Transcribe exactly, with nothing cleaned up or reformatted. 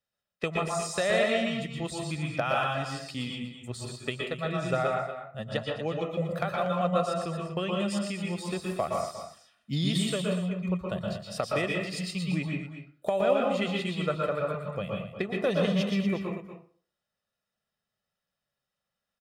tem uma série de possibilidades que você tem que analisar, né, de acordo com cada uma das campanhas que você faz. E isso é muito importante, saber distinguir qual é o objetivo daquela campanha. Tem muita gente que me procura.